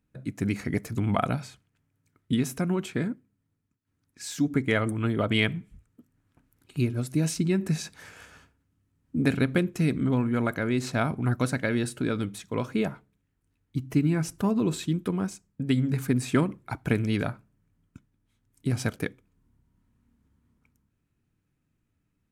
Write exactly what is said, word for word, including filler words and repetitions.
y te dije que te tumbaras. Y esta noche supe que algo no iba bien. Y en los días siguientes, de repente me volvió a la cabeza una cosa que había estudiado en psicología. Y tenías todos los síntomas de indefensión aprendida. Y hacerte...